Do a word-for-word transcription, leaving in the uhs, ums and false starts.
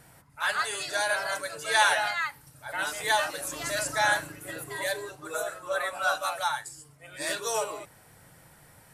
Anti ujaran kebencian. Kami siap mensukseskan pemilihan gubernur dua ribu delapan belas. Let's go.